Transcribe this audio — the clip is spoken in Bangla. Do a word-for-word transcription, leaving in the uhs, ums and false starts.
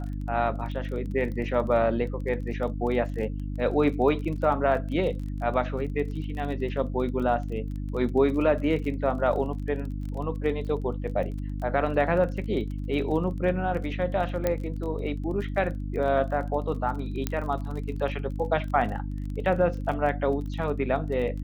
আ ভাষা শহীদদের যেসব আ লেখকের যেসব বই আছে, অ্যা ওই বই কিন্তু আমরা দিয়ে আ বা শহীদদের চিঠি নামে যেসব বইগুলা আছে, ওই বইগুলা দিয়ে কিন্তু আমরা অনুপ্রেরণ অনুপ্রেণিত করতে পারি। আ কারণ দেখা যাচ্ছে কি এই অনুপ্রেরণার বিষয়টা আসলে কিন্তু এই পুরস্কার আ টা কত দামি এইটার মাধ্যমে কিন্তু আসলে প্রকাশ পায় না। এটা জাস্ট আমরা একটা উৎসাহ দিলাম যে